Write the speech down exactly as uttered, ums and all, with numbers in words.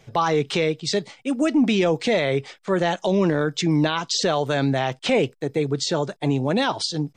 buy a cake. He said it wouldn't be okay for that owner to not sell them that cake that they would sell to anyone else. And